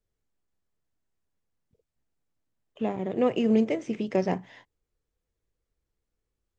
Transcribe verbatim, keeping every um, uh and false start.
Claro, no, y uno intensifica, o sea,